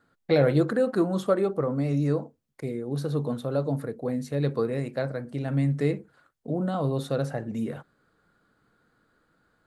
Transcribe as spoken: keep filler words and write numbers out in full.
Claro, yo creo que un usuario promedio que usa su consola con frecuencia le podría dedicar tranquilamente una o dos horas al día.